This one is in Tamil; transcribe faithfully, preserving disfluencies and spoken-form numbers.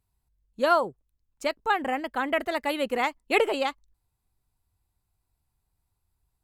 யோவ், செக் பண்றேன்னு கண்ட இடத்துல கை வைக்கிற, எடு கைய.